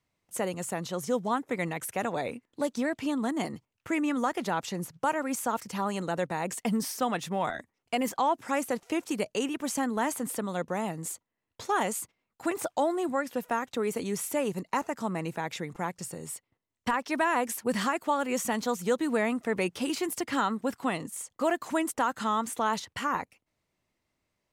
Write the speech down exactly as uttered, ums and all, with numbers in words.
Setting essentials you'll want for your next getaway, like European linen, premium luggage options, buttery soft Italian leather bags, and so much more. And is all priced at fifty to eighty percent less than similar brands. Plus, Quince only works with factories that use safe and ethical manufacturing practices. Pack your bags with high-quality essentials you'll be wearing for vacations to come with Quince. Go to quince dot com slash pack